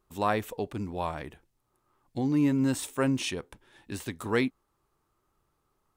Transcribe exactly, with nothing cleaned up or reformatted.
of life opened wide. Only in this friendship is the great